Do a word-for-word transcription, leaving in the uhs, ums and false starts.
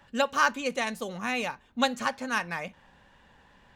แล้วภาพที่อาจารย์ส่งให้อ่ะมันชัดขนาดไหน